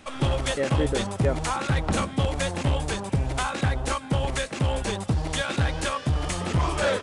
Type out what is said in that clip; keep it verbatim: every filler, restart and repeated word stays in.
Yeah, three, two, go. I like to move it, move it. I like to move it, move it. You like to move it.